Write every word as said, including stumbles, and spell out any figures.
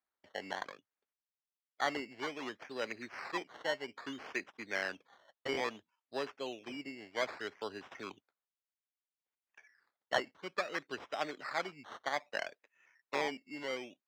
Manning. I mean, really and truly, I mean, he's six seven, two sixty, man, and was the leading rusher for his team. Like, put that in perspective. I mean, how did he stop that? And, you know,